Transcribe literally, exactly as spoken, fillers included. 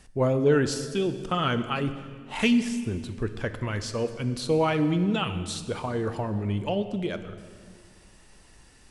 While there is still time, I hasten to protect myself, and so I renounce the higher harmony altogether.